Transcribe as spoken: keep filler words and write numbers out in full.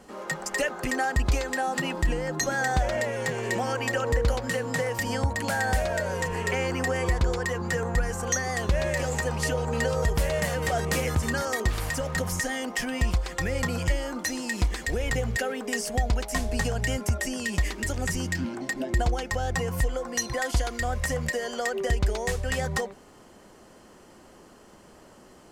Stepping on the game now, me play by. Money don't they come, them they feel class. Anywhere I go, them they wrestling. Girls them show me love, never get enough. Talk of century, many envy. Where them carry this one, waiting be identity. Now why bad they follow me? Thou shalt not tempt the Lord thy God. Oh yeah, go.